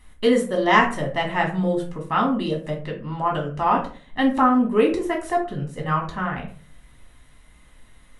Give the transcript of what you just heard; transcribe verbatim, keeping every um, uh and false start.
It is the latter that have most profoundly affected modern thought and found greatest acceptance in our time.